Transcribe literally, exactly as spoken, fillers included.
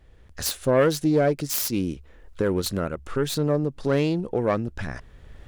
As far as the eye could see, there was not a person on the plain or on the path.